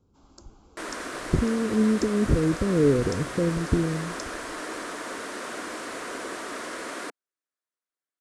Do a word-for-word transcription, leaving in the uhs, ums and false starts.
他应该回到我的身边